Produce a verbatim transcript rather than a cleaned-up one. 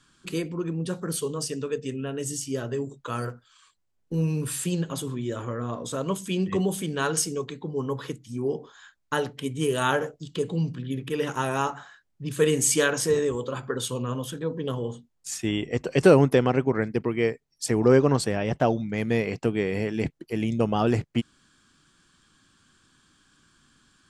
¿Qué? Porque muchas personas siento que tienen la necesidad de buscar un fin a sus vidas, ¿verdad? O sea, no fin Sí, como final, sino que como un objetivo al que llegar y que cumplir, que les haga diferenciarse de otras personas. No sé qué opinas vos. sí, esto, esto es un tema recurrente porque seguro que conoces, hay hasta un meme de esto que es el, esp- el indomable espíritu